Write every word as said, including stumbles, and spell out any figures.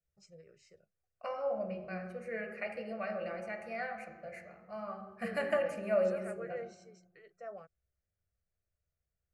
弃那个游戏了。哦，我明白，就是还可以跟网友聊一下天啊什么的，是吧？哦，对对对，挺有有时候还意思的。会认识一些呃在网